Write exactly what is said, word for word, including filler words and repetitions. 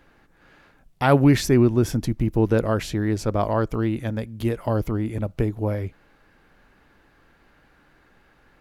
I wish they would listen to people that are serious about R three and that get R three in a big way.